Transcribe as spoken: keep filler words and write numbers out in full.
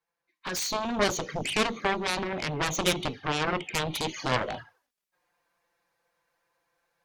Hassoun was a computer programmer and resident of Broward County, Florida.